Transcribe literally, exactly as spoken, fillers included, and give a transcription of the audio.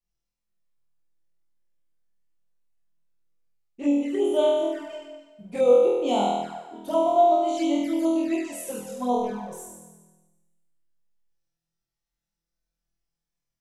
Gördüm ya, utanmamanın jiletini uzatıp ki sırtıma alınmasın.